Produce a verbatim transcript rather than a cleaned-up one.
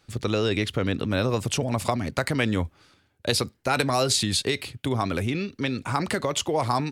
for der lavede jeg ikke eksperimentet, men allerede fra toerne fremad, der kan man jo, altså der er det meget cis, ikke du ham eller hende, men ham kan godt score ham,